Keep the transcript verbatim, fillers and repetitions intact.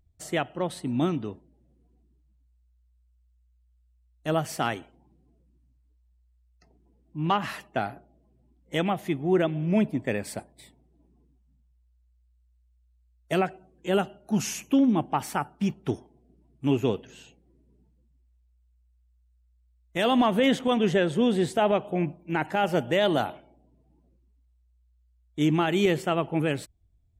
se aproximando, ela sai. Marta é uma figura muito interessante. Ela, ela costuma passar pito nos outros. Ela, uma vez, quando Jesus estava com, na casa dela, e Maria estava conversando